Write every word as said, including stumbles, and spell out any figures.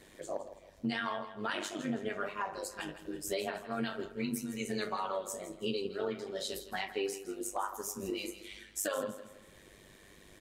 result. Now, my children have never had those kind of foods. They have grown up with green smoothies in their bottles and eating really delicious plant-based foods, lots of smoothies. So